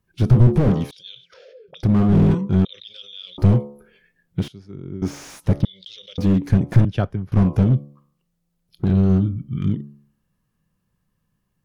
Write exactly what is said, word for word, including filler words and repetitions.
że to był polift. Tu mamy oryginalne auto z, z takim dużo bardziej kanciatym frontem.